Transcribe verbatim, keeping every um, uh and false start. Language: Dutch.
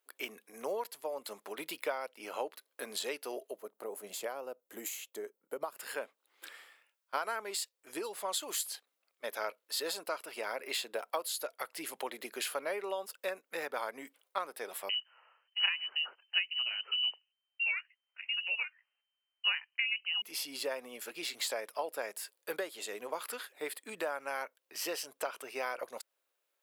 In Noord woont een politica die hoopt een zetel op het provinciale plus te bemachtigen. Haar naam is Wil van Soest. Met haar zesentachtig jaar is ze de oudste actieve politicus van Nederland en we hebben haar nu aan de telefoon. Politici zijn in verkiezingstijd altijd een beetje zenuwachtig. Heeft u daar na zesentachtig jaar ook nog